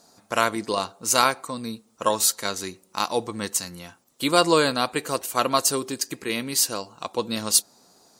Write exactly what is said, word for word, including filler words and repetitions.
pravidlá, zákony, rozkazy a obmedzenia. Kyvadlo je napríklad farmaceutický priemysel a pod neho